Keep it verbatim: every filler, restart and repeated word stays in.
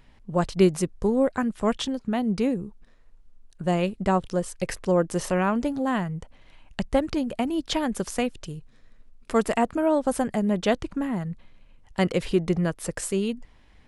What did the poor unfortunate men do? They doubtless explored the surrounding land, attempting any chance of safety, for the admiral was an energetic man, and if he did not succeed,